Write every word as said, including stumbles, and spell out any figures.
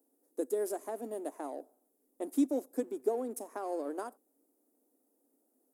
that there's a heaven and a hell, and people could be going to hell or not